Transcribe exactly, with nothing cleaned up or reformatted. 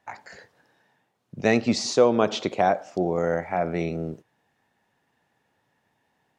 Thank you so much to Kat for having